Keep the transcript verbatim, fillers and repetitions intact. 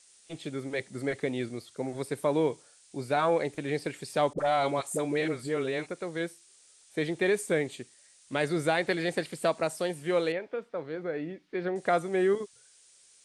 dos, me dos mecanismos. Como você falou, usar a inteligência artificial para uma ação menos violenta talvez seja interessante. Mas usar a inteligência artificial para ações violentas, talvez aí seja um caso meio